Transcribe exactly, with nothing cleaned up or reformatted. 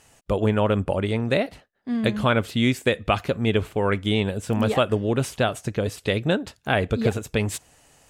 but we're not embodying that. Mm. It kind of, to use that bucket metaphor again, it's almost yep. like the water starts to go stagnant, eh? Because yep. it's been